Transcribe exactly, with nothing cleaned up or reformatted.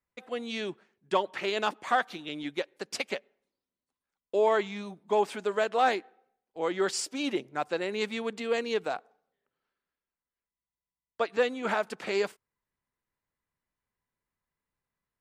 like when you don't pay enough parking and you get the ticket, or you go through the red light, or you're speeding. Not that any of you would do any of that. But then you have to pay a